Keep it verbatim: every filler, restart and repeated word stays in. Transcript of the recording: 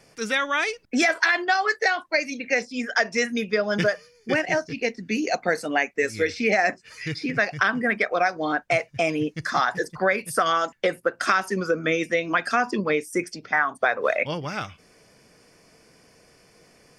Is that right? Yes, I know it sounds crazy because she's a Disney villain, but when else do you get to be a person like this, yeah. where she has, she's like, I'm going to get what I want at any cost. It's great songs. It's the costume is amazing. My costume weighs sixty pounds, by the way. Oh, wow.